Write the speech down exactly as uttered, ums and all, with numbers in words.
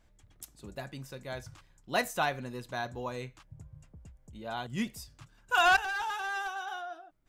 So with that being said, guys, let's dive into this bad boy. Yeah, yeet.